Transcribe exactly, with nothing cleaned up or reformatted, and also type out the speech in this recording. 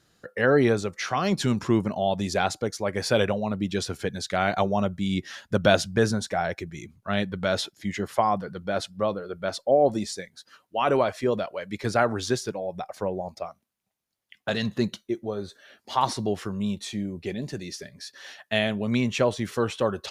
areas of trying to improve in all these aspects. Like I said, I don't want to be just a fitness guy. I want to be the best business guy I could be, right? The best future father, the best brother, the best, all these things. Why do I feel that way? Because I resisted all of that for a long time. I didn't think it was possible for me to get into these things. And when me and Chelsea first started